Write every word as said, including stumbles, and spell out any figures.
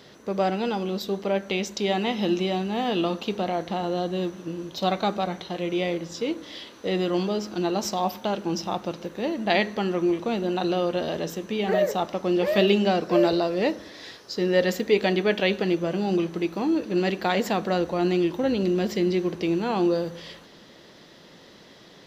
இப்போ பாருங்கள், நம்மளுக்கு சூப்பராக டேஸ்டியான ஹெல்த்தியான லௌக்கி பராட்டா, அதாவது சொரக்காய் பராட்டா ரெடி ஆகிடுச்சு. இது ரொம்ப நல்லா சாஃப்டாக இருக்கும் சாப்பிட்றதுக்கு. டயட் பண்ணுறவங்களுக்கும் இது நல்ல ஒரு ரெசிபி. ஆனால் இது சாப்பிட்டா கொஞ்சம் ஃபில்லிங்காக இருக்கும் நல்லாவே. ஸோ இந்த ரெசிபியை கண்டிப்பாக ட்ரை பண்ணி பாருங்கள், உங்களுக்கு பிடிக்கும். இது மாதிரி காய் சாப்பிடாத குழந்தைங்களுக்கு கூட நீங்கள் இந்த மாதிரி செஞ்சு கொடுத்தீங்கன்னா அவங்க